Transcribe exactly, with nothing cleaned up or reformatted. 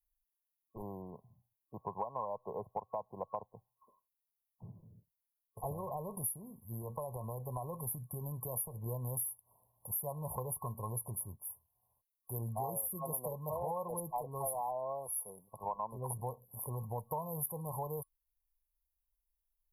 Y, y pues bueno, es portátil aparte. Algo, algo que sí, y yo para cambiar de tema, algo que sí tienen que hacer bien es que sean mejores controles que el Switch. Que el joystick ah, esté mejor, güey, que, los, que, los, que los botones estén mejores.